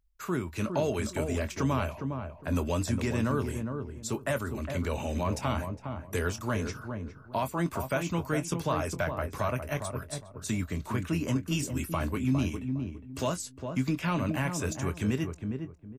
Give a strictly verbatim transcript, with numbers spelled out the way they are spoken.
Crew can Crew always can go always the extra go mile, mile, and the ones who get in early, in early so everyone so can go home on time. on time. There's Grainger, Grainger, offering professional-grade supplies backed by product experts, experts, so you can quickly and easily find what you need. Plus, you can count on access to a committed